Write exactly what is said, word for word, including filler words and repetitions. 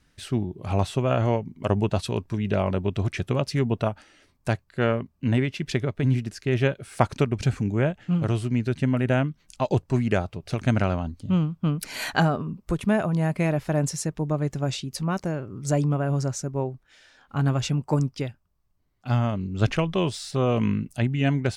hlasového robota, co odpovídal, nebo toho chatovacího bota, tak největší překvapení vždycky je, že Faktor dobře funguje, hmm. rozumí to těm lidem a odpovídá to celkem relevantně. Hmm, hmm. Pojďme o nějaké referenci se pobavit vaší. Co máte zajímavého za sebou a na vašem kontě? A začal to s I B M, kde